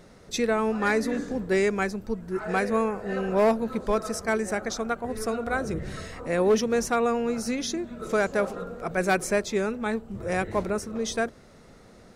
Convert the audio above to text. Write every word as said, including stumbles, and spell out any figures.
Tirar mais um poder, mais um, poder, mais uma, um órgão que pode fiscalizar a questão da corrupção no Brasil. É, hoje o mensalão existe, foi até, apesar de sete anos, mas é a cobrança do Ministério